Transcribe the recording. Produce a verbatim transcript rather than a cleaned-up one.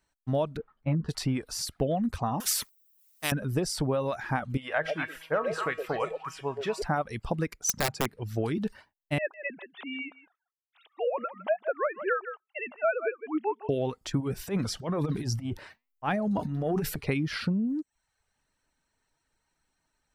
mod entity spawn class. And this will ha be actually fairly straightforward. This will just have a public static void and entity spawn method right here. And inside of it, we will call two things. One of them is the biome modification